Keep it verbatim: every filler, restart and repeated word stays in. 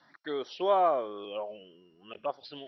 que soit, euh, alors on n'a pas forcément